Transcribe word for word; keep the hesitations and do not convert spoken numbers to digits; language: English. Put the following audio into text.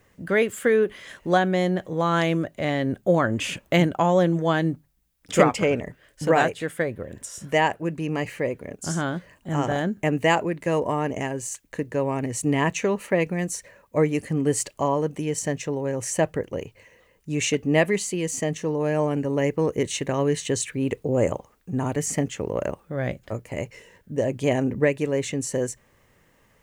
grapefruit, lemon, lime, and orange, and all in one container. Dropper. So right. That's your fragrance. That would be my fragrance. Uh-huh. And uh, then? And that would go on as, could go on as natural fragrance, or you can list all of the essential oils separately. You should never see essential oil on the label. It should always just read oil, not essential oil. Right. Okay. The, again, regulation says